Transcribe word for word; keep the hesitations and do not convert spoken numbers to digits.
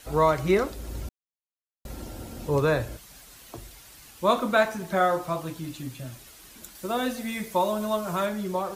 right here or there. Welcome back to the Power Republic YouTube channel. For those of you following along at home, you might